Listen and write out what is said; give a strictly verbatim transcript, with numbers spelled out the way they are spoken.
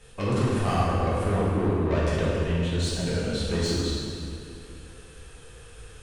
A little farther, a frail group lighted up in anxious and earnest faces.